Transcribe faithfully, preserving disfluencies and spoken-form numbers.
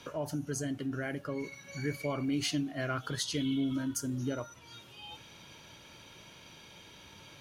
often present in radical Reformation-era Christian movements in Europe.